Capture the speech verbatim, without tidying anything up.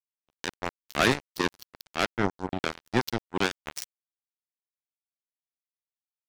Teil der Spektakel wurde realisiert und wurde